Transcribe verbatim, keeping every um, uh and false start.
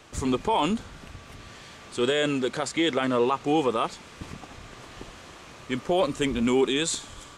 from the pond, so then the cascade line will lap over that. The important thing to note is